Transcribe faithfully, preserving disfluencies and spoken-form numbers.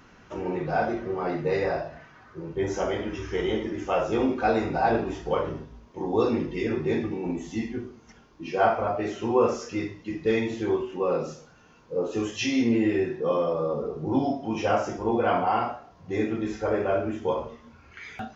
comunidade com uma ideia, um pensamento diferente de fazer um calendário do esporte para o ano inteiro dentro do município, já para pessoas que, que têm seus, suas, uh, seus times, uh, grupos, já se programar dentro desse calendário do esporte.